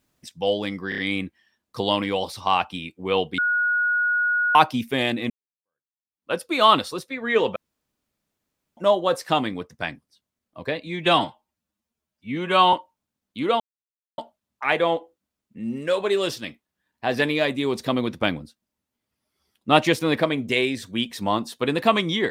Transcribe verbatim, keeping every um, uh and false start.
Bowling Green, Colonial hockey will be a hockey fan. In let's be honest. Let's be real about it. You don't know what's coming with the Penguins. Okay. You don't, you don't, you don't, I don't, nobody listening has any idea what's coming with the Penguins. Not just in the coming days, weeks, months, but in the coming year.